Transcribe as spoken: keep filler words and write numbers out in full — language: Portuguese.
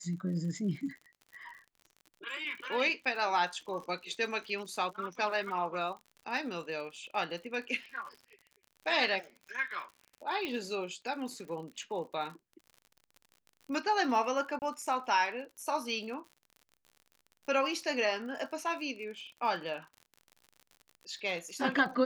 e coisas assim. Oi, espera lá, desculpa, que isto deu-me aqui um salto no telemóvel. Ai, meu Deus. Olha, tive aqui... Espera. Ai, Jesus, dá-me um segundo, desculpa. O meu telemóvel acabou de saltar, sozinho, para o Instagram a passar vídeos. Olha. Esquece. Isto há, cá,